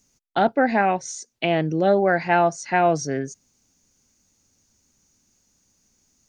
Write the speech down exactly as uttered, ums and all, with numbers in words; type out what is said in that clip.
Upper house and lower house houses